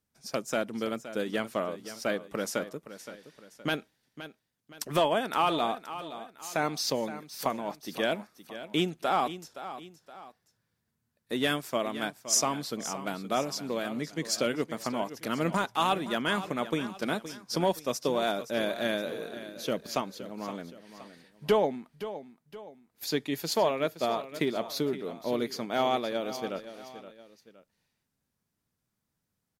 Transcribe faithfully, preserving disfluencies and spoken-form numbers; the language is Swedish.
Så att säga, de behöver inte jämföra sig på det sättet. Men, men var en alla, alla Samsung-fanatiker, inte att jämföra med Samsung-användare som då är en mycket, mycket större grupp än fanatikerna. Men de här arga människorna på internet som oftast då är, är, är, kör på Samsung av någon anledning. De, de, de försöker ju försvara detta till absurdum och liksom, ja, alla gör det så vidare.